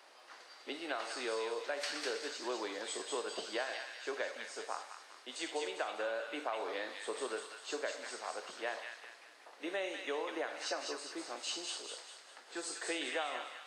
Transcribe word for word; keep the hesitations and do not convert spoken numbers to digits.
民进党是由赖清德这几位委员所做的提案修改地治法，以及国民党的立法委员所做的修改地治法的提案，里面有两项都是非常清楚的，就是可以让